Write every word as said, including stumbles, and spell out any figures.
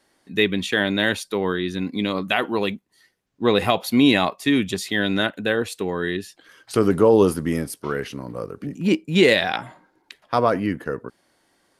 they've been sharing their stories. And, you know, that really, really helps me out too, just hearing that their stories. So the goal is to be inspirational to other people. Y- yeah. How about you, Cobra?